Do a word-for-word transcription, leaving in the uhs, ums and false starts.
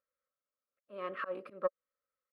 and how you can